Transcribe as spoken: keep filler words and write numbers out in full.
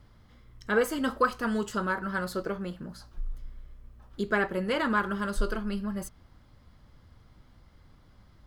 A veces nos cuesta mucho amarnos a nosotros mismos. Y para aprender a amarnos a nosotros mismos necesitamos